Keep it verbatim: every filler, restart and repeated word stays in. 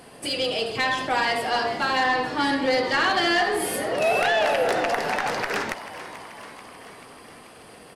Receiving a cash prize of five hundred dollars.